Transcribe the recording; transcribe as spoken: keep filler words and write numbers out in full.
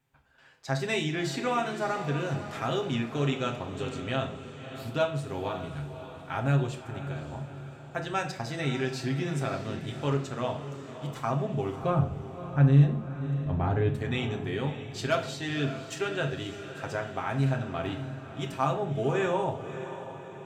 자신의 일을 싫어하는 사람들은 다음 일거리가 던져지면 부담스러워합니다. 안 하고 싶으니까요. 하지만 자신의 일을 즐기는 사람은 이 버릇처럼 이 다음은 뭘까? 하는 말을 되뇌이는데요. 지락실 출연자들이 가장 많이 하는 말이 이 다음은 뭐예요?